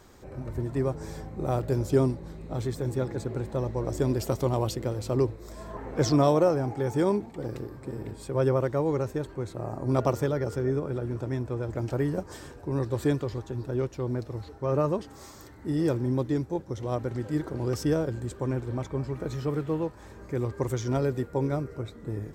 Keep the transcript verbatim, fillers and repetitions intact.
En definitiva, la atención asistencial que se presta a la población de esta zona básica de salud. Es una obra de ampliación eh, que se va a llevar a cabo gracias pues, a una parcela que ha cedido el Ayuntamiento de Alcantarilla con unos doscientos ochenta y ocho metros cuadrados y al mismo tiempo pues, va a permitir, como decía, el disponer de más consultas y sobre todo que los profesionales dispongan pues, de